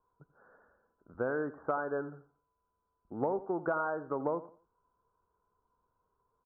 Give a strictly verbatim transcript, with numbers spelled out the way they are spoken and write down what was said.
Very exciting. Local guys, the local